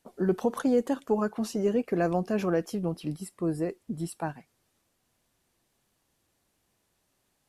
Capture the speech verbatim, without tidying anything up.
le propriétaire pourra considérer que l'avantage relatif dont il disposait disparaît.